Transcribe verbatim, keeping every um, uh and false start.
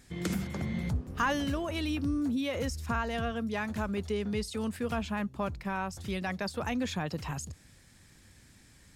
Hallo ihr Lieben, hier ist Fahrlehrerin Bianca mit dem Mission Führerschein Podcast. Vielen Dank, dass du eingeschaltet hast.